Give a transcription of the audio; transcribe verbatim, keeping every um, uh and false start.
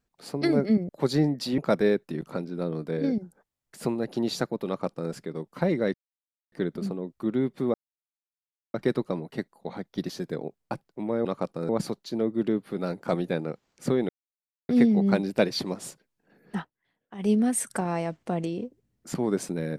そんなうんうん。個人自由化でっていう感じなので、うん。そんな気にしたことなかったんですけど、海外来るとうん。そのグループ分けとかも結構はっきりしてて、お、あ、お前はなかったのはそっちのグループなんかみたいな、そういうのう結構んうん。感じたりします。あ、ありますか、やっぱり。そうですね。